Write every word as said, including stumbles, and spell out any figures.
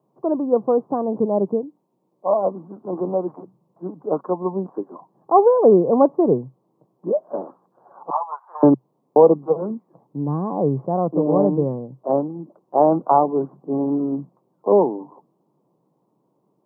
It's going to be your first time in Connecticut? Oh, I was just in Connecticut a couple of weeks ago. Oh, really? In what city? Yeah. I was in Waterbury. Nice. Shout out to and, Waterbury. And, and I was in, oh,